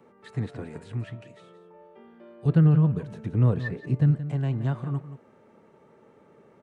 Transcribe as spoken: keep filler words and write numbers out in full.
στην ιστορία της μουσικής. Όταν ο Ρόμπερτ τη γνώρισε ήταν ένα εννιάχρονο